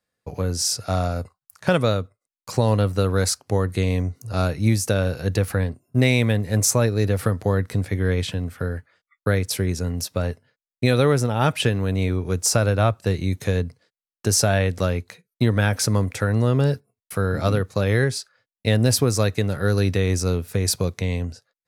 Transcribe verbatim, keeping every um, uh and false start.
It was uh, kind of a clone of the Risk board game, uh, used a, a different name and, and slightly different board configuration for rights reasons. But, you know, there was an option when you would set it up that you could decide like your maximum turn limit for mm-hmm. other players. And this was like in the early days of Facebook games.